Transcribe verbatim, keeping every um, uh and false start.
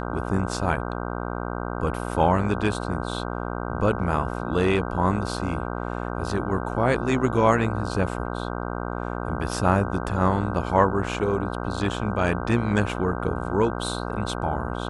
within sight, but far in the distance Budmouth lay upon the sea, as it were quietly regarding his efforts, and beside the town the harbor showed its position by a dim meshwork of ropes and spars.